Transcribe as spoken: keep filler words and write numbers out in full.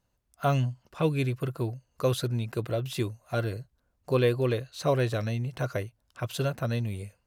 आं फावगिरिफोरखौ गावसोरनि गोब्राब जिउ आरो गले-गले सावरायजानायनि थाखाय हाबसोना थानाय नुयो।